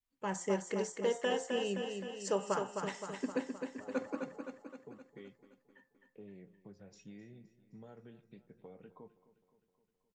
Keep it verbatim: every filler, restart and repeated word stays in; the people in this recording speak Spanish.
para hacer crispetas y sofá. Ok, eh, pues así de Marvel que te pueda recomendar.